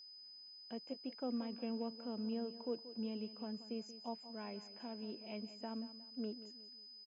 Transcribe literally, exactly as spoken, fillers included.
A typical migrant worker meal could merely consist of rice, curry and some meat.